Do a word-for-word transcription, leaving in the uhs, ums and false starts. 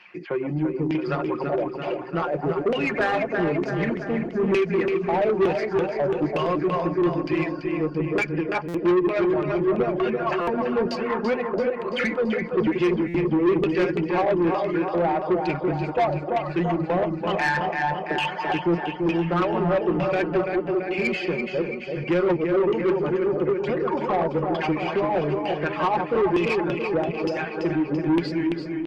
So you need to use that one. Now, if it's really bad things, you think you may be at high risk of developing disability or defective, we're going to remember that treatment you begin to get rid of just the tolerance or application to start. So you must act because we found that effective patient get a little bit of the clinical trials are actually showing that hospitalization and death can be reduced